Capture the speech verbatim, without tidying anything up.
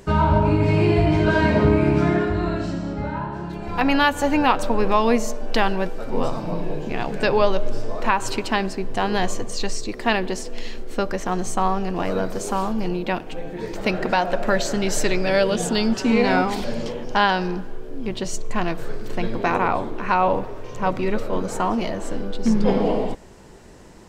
I mean, that's, I think that's what we've always done with, well, you know, the, well, the past two times we've done this, it's just, you kind of just focus on the song and why you love the song, and you don't think about the person who's sitting there listening to you. No. Um, you just kind of think about how, how, how beautiful the song is, and just... Mm-hmm.